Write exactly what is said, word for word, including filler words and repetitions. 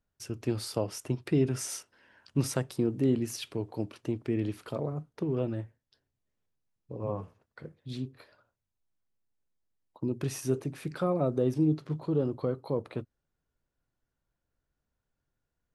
Eu tenho só os temperos no saquinho deles. Tipo, eu compro tempero e ele fica lá à toa, né? Ó, fica a dica. Quando precisa, tem que ficar lá dez minutos procurando qual é qual, porque